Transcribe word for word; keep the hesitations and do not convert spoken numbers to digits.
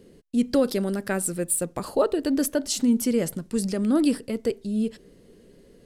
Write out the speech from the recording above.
И то, кем он оказывается по ходу, это достаточно интересно. Пусть для многих это и